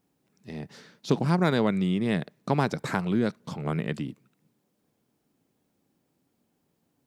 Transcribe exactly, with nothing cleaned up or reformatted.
นะสุขภาพเราในวันนี้เนี่ยก็มาจากทางเลือกของเราในอดีต